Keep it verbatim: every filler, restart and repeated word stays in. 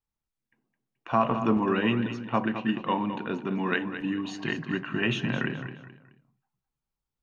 Part of the moraine is publicly owned as the Moraine View State Recreation Area.